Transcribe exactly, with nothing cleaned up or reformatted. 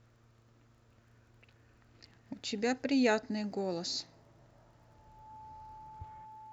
у тебя приятный голос